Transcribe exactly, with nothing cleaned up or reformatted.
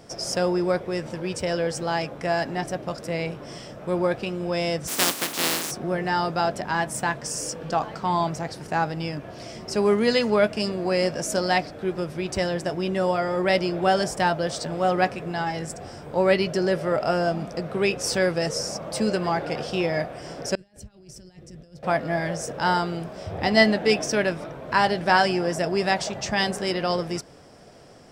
So we work with retailers like uh, Net-a-Porter. We're working with Selfridges. We're now about to add Saks dot com, Saks Fifth Avenue. So we're really working with a select group of retailers that we know are already well established and well recognized, already deliver um, a great service to the market here. So that's how we selected those partners. Um, and then the big sort of added value is that we've actually translated all of these